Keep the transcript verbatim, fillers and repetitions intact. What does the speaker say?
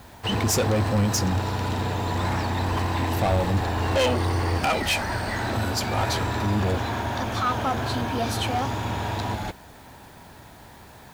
You can set waypoints and follow them. Oh, ouch. These rocks are brutal. A pop-up G P S trail?